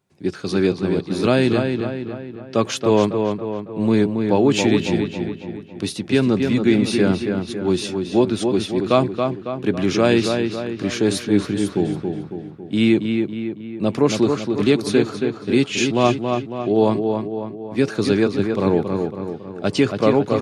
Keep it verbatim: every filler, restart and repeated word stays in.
ветхозаветного Израиля. Так что мы по очереди постепенно двигаемся сквозь годы, сквозь века, приближаясь к пришествию Христову. И на прошлых лекциях речь шла о ветхозаветных пророках, о тех пророках,